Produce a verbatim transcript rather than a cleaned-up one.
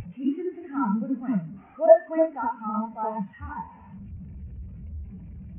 Teachers to come with Quinn. Go to quinn dot com slash hi.